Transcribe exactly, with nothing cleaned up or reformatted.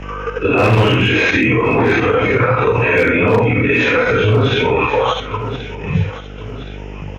L'anno successivo questo era tirato e arrivò invece alla stagione Small Force.